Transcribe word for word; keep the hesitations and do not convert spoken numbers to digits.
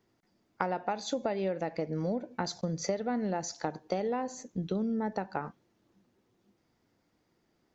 A la part superior d'aquest mur es conserven les cartel·les d'un matacà.